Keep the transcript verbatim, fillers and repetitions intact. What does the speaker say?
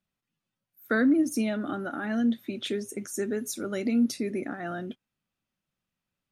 Fur Museum on the island features exhibits relating to the island.